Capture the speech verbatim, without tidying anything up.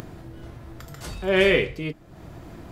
哎，第。